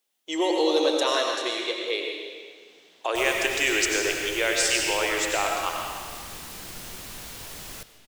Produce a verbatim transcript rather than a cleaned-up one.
You won't owe them a dime until you get paid. All you have to do is go to E R C lawyers dot com.